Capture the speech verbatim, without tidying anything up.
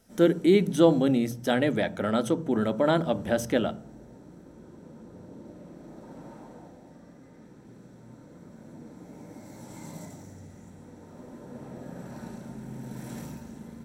तर एक जो मनीस जाणें व्याकरणाचो पूर्णपणान अभ्यास केला